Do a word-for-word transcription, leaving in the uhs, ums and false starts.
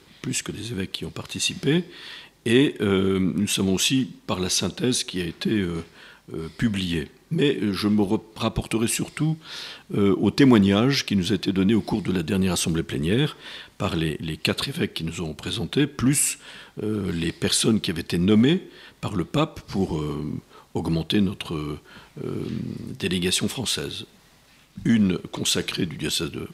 plus que des évêques qui ont participé. Et euh, nous savons aussi par la synthèse qui a été euh, euh, publiée. Mais je me rapporterai surtout euh, au témoignage qui nous a été donné au cours de la dernière assemblée plénière par les, les quatre évêques qui nous ont présentés, plus euh, les personnes qui avaient été nommées par le pape pour euh, augmenter notre euh, délégation française. Une consacrée du diocèse de